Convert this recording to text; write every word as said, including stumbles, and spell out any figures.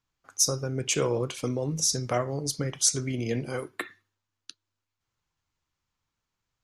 Extracts are then matured for months in barrels made of Slovenian oak.